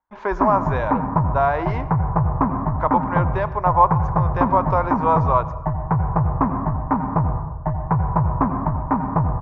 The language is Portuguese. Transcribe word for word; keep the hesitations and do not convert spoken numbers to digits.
fez um a zero. Daí, acabou o primeiro tempo, na volta do segundo tempo atualizou as odds.